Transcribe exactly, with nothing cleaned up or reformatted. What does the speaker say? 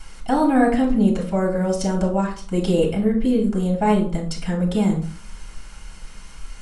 Eleanor accompanied the four girls down the walk to the gate and repeatedly invited them to come again.